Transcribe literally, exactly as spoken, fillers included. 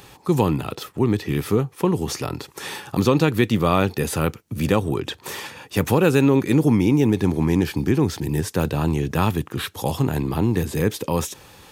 gewonnen hat, wohl mit Hilfe von Russland. Am Sonntag wird die Wahl deshalb wiederholt. Ich habe vor der Sendung in Rumänien mit dem rumänischen Bildungsminister Daniel David gesprochen, ein Mann, der selbst aus